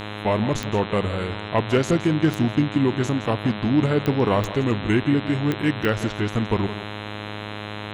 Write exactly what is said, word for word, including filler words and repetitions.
Farmers daughter है। अब जैसा कि इनके शूटिंग की लोकेशन काफी दूर है तो वो रास्ते में ब्रेक लेते हुए एक गैस स्टेशन पर रुक